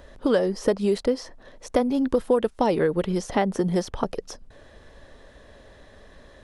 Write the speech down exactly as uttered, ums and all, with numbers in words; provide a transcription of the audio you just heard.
"Hullo," said Eustace, standing before the fire with his hands in his pockets.